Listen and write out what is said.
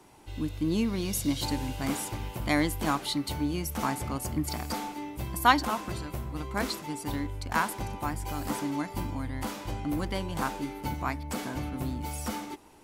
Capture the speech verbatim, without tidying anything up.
With the new reuse initiative in place, there is the option to reuse the bicycles instead. A site operative will approach the visitor to ask if the bicycle is in working order and would they be happy for the bike to go for reuse.